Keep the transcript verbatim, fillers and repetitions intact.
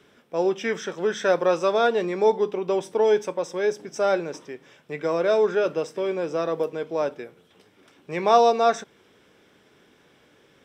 получивших высшее образование, не могут трудоустроиться по своей специальности, не говоря уже о достойной заработной плате. Немало наших